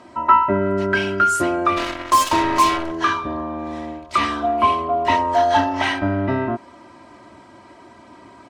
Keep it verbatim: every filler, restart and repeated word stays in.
The baby's sleeping low down in Bethlehem.